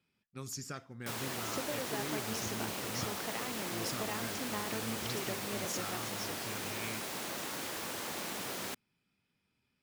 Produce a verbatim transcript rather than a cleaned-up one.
non si sa come avvenga. Severozápadní svah jsou chráněny v rámci Národní přírodní rezervace Sokola.